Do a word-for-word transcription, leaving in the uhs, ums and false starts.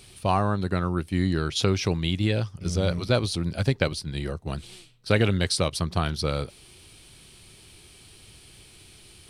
firearm. They're going to review your social media. Is mm-hmm. that was that was I think that was the New York one. Because I get them mixed up sometimes. Uh,